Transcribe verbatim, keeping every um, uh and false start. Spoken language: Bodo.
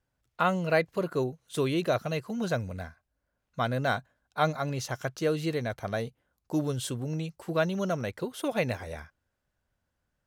आं राइडफोरखौ जयै गाखोनायखौ मोजां मोना, मानोना आं आंनि साखाथियाव जिरायना थानाय गुबुन सुबुंनि खुगानि मोनामनायखौ सहायनो हाया।